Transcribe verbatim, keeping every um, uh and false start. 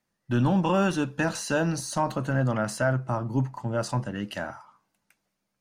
De nombreuses personnes s'entretenaient dans la salle par groupes conversant à l'écart.